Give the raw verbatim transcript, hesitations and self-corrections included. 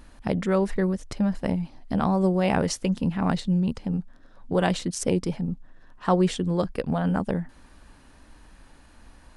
I drove here with Timothy, and all the way I was thinking how I should meet him, what I should say to him, how we should look at one another.